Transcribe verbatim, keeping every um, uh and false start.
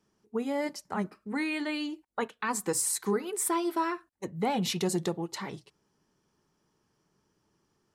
Weird. Like, really? Like, as the screensaver? But then she does a double take.